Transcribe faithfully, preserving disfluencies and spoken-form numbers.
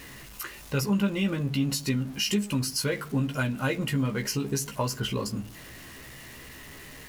Das Unternehmen dient dem Stiftungszweck und ein Eigentümerwechsel ist ausgeschlossen.